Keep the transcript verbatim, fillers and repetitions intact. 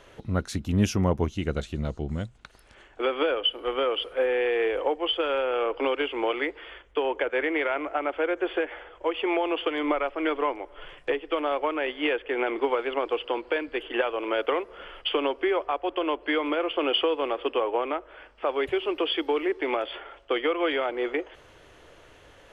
Να ξεκινήσουμε από εκεί καταρχήν να πούμε. Βεβαίως, βεβαίως. Ε, όπως ε, γνωρίζουμε όλοι, το Κατερίνι Run αναφέρεται σε, όχι μόνο στον ημιμαραθώνιο δρόμο. Έχει τον αγώνα υγείας και δυναμικού βαδίσματος των πέντε χιλιάδων μέτρων, στον οποίο, από τον οποίο μέρος των εσόδων αυτού του αγώνα θα βοηθήσουν το συμπολίτη μας, τον Γιώργο Ιωαννίδη,